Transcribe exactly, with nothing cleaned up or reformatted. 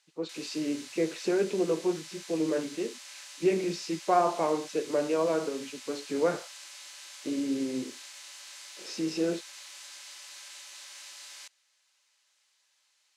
Je pense que c'est c'est un tournant positif pour l'humanité, bien que c'est pas apparu de cette manière-là. Donc, je pense que, ouais, et c'est c'est un